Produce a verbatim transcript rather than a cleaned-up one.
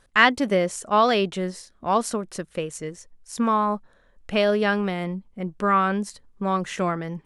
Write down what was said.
Add to this all ages, all sorts of faces, small, pale young men, and bronzed, longshoremen.